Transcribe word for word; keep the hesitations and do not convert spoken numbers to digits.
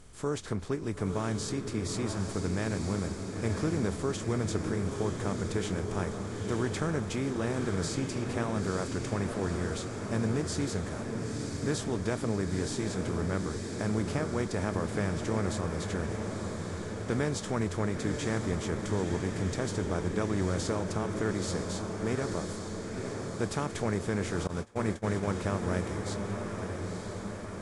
First completely combined C T season for the men and women, including the first Women's Supreme Court competition at Pipe, the return of G-Land in the C T calendar after twenty-four years, and the Mid-Season Cup. This will definitely be a season to remember, and we can't wait to have our fans join us on this journey. The Men's twenty twenty-two Championship Tour will be contested by the W S L Top thirty-six, made up of the top twenty finishers on the twenty twenty-one count rankings.